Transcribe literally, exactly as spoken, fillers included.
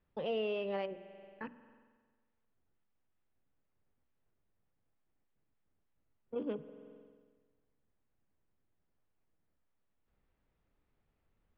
เองอะไรอย่างเงี้ยอือหือ